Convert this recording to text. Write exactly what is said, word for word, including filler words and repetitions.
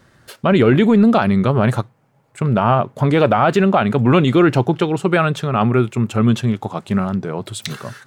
많이 열리고 있는 거 아닌가? 많이 각, 좀 나, 관계가 나아지는 거 아닌가? 물론 이거를 적극적으로 소비하는 층은 아무래도 좀 젊은 층일 것 같기는 한데 어떻습니까?